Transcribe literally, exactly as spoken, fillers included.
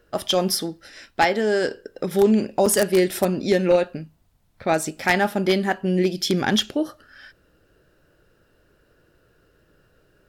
auf Jon zu. Beide wurden auserwählt von ihren Leuten, quasi. Keiner von denen hat einen legitimen Anspruch.